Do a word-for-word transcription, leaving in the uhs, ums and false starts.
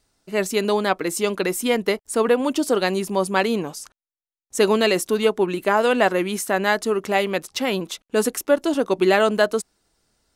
ejerciendo una presión creciente sobre muchos organismos marinos. Según el estudio publicado en la revista Nature Climate Change, los expertos recopilaron datos